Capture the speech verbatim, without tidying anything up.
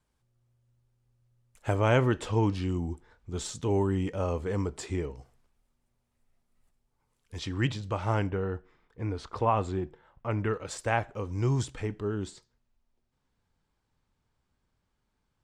Have I ever told you the story of Emmett Till? And she reaches behind her in this closet under a stack of newspapers.